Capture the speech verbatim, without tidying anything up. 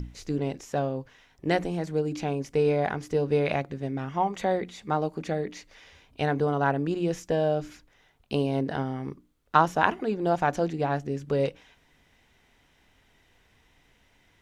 students. So nothing has really changed there. I'm still very active in my home church, my local church, and I'm doing a lot of media stuff. And um, also, I don't even know if I told you guys this, but